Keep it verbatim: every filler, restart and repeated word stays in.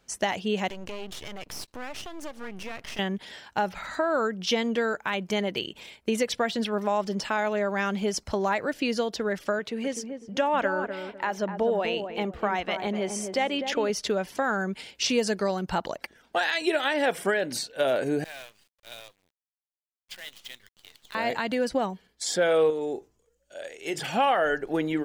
that he had engaged in expressions of rejection of her gender identity. These expressions revolved entirely around his polite refusal to refer to his, his daughter, daughter as a as boy, a boy in, private, in private, and his, and his steady, steady choice to affirm she is a girl in public. Well, I, you know, I have friends uh, who have um, transgender kids, right? I, I do as well. So uh, it's hard when you